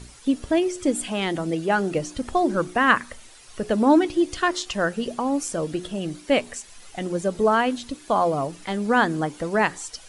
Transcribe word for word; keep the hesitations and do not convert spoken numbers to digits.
He placed his hand on the youngest to pull her back, but the moment he touched her he also became fixed, and was obliged to follow and run like the rest.